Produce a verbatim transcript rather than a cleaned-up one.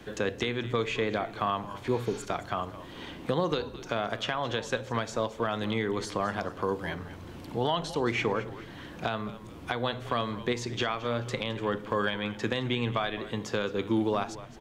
at david vaucher dot com or fuel fits dot com. You'll know that uh, a challenge I set for myself around the new year was to learn how to program. Well, long story short, um, I went from basic Java to Android programming to then being invited into the Google Ask